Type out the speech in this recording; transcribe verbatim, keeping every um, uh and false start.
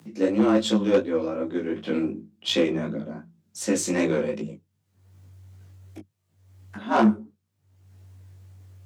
kilitleniyor, açılıyor diyorlar o gürültünün şeyine göre, sesine göre diyeyim. Ha.